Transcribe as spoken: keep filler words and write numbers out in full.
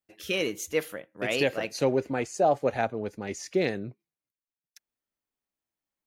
kid, it's different, right? It's different. Like, so with myself, what happened with my skin